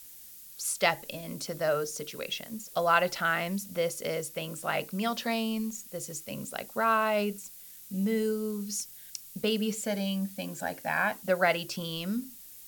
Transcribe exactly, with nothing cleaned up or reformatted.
step into those situations. A lot of times this is things like meal trains, this is things like rides, moves, babysitting, things like that. The Ready team